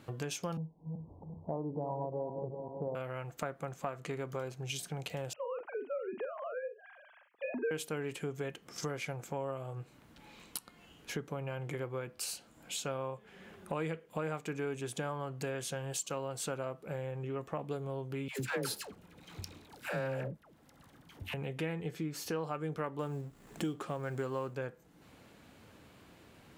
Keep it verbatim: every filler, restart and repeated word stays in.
This one I already downloaded. It's uh, around five point five gigabytes. I'm just gonna cancel. There's thirty-two bit version for um, three point nine gigabytes. So all you all you have to do is just download this and install and set up, and your problem will be fixed. Uh, and again, if you're still having problem, do comment below that